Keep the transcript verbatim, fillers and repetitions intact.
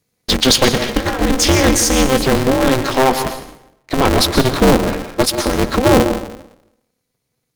Just like a T N C with your morning coffee. Come on, that's pretty cool, right? That's pretty cool.